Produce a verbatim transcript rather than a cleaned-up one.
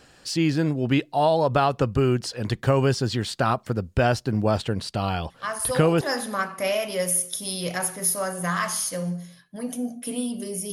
season will be all about the boots, and Tecovas is your stop for the best in Western style. As Tecovas... outras matérias que as pessoas acham muito incríveis e